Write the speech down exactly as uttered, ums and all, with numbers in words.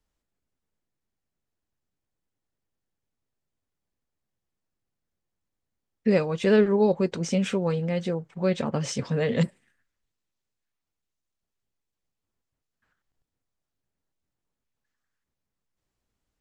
对，我觉得如果我会读心术，我应该就不会找到喜欢的人。